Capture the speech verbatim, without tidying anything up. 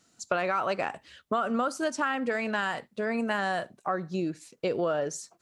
but I got like a, well, most of the time during that, during that, our youth, it was